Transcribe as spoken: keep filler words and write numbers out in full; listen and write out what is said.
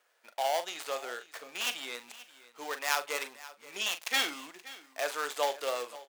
all these other comedians who are now getting Me Too'd as a result of